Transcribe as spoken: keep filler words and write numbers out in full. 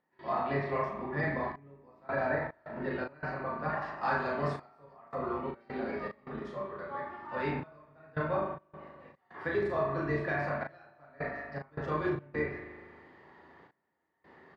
आगे slots book है, बाकी लोग बहुत सारे आ रहे हैं। मुझे लग रहा है संभवतः आज लगभग सात सौ आठ सौ लोगों को लगे जाएंगे फिलिप्स हॉस्पिटल में। और एक बात बताना चाहूँगा, फिलिप्स हॉस्पिटल देश का ऐसा पहला अस्पताल है जहाँ पे चौबीस घंटे